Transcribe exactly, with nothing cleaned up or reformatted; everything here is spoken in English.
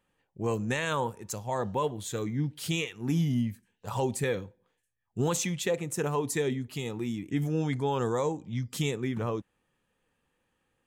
Well, now it's a hard bubble, so you can't leave the hotel. Once you check into the hotel, you can't leave. Even when we go on the road, you can't leave the hotel.